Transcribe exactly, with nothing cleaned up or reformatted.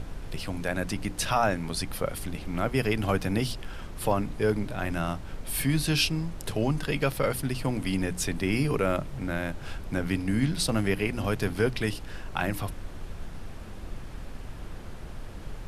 deiner digitalen Musikveröffentlichung. Na, wir reden heute nicht von irgendeiner physischen Tonträgerveröffentlichung wie eine C D oder eine, eine Vinyl, sondern wir reden heute wirklich einfach